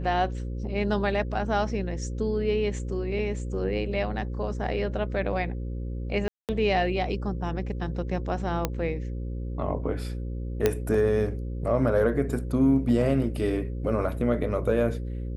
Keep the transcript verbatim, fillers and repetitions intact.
verdad, eh, no me la he pasado sino estudie y estudie y estudie y lea una cosa y otra, pero bueno, eso es el día a día. Y contame qué tanto te ha pasado, pues. No, pues, este, no, me alegra que estés tú bien y que, bueno, lástima que no te hayas